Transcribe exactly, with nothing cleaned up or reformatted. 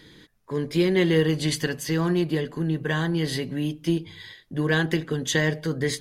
Contiene le registrazioni di alcuni brani eseguiti durante il concerto "The